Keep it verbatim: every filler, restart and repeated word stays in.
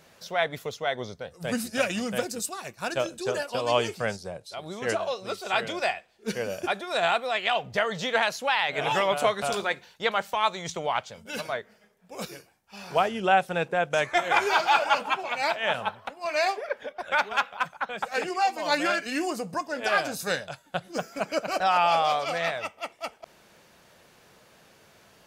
Swag before swag was a thing. Thank yeah, you, you invented swag. How did tell, you do tell, that? Tell all your Yankees? friends that. So we tell, that. Listen, I do that. that. I do that. I'll be like, yo, Derek Jeter has swag. And the girl I'm talking to is like, yeah, my father used to watch him. I'm like, why are you laughing at that back there? yeah, yeah, yeah. Come on now. Damn. Come on now. Like, hey, you laughing on, like you, you was a Brooklyn yeah. Dodgers fan. Oh, man.